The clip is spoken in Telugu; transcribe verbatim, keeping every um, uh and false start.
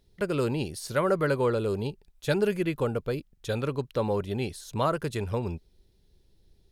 కర్ణాటకలోని శ్రవణబెళగొళలోని చంద్రగిరి కొండపై చంద్రగుప్త మౌర్యుని స్మారక చిహ్నం ఉంది.